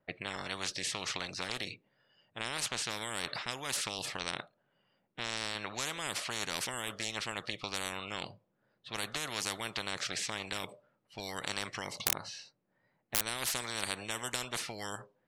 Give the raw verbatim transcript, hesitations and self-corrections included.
right now, and it was the social anxiety. And I asked myself, all right, how do I solve for that? And what am I afraid of? All right, being in front of people that I don't know. So what I did was I went and actually signed up for an improv class. And that was something that I had never done before.